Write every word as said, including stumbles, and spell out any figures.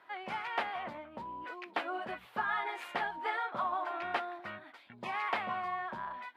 You're the finest of them all. Yeah.